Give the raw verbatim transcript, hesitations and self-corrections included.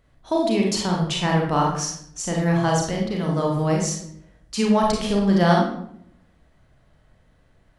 "Hold your tongue, chatterbox," said her husband in a low voice. "Do you want to kill Madame?"